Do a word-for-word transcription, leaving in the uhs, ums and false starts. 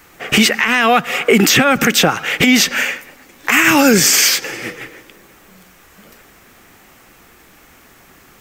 He's our interpreter. He's ours.